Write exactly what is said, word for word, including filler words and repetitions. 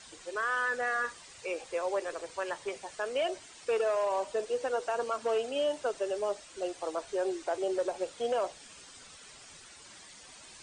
de semana, este, o bueno, lo que fue en las fiestas también, pero se empieza a notar más movimiento, tenemos la información también de los vecinos